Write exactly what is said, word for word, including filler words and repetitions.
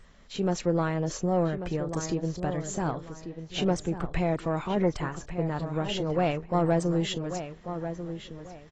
She must rely on a slower appeal to Stephen's better self. She must be prepared for a harder task than that of rushing away while resolution was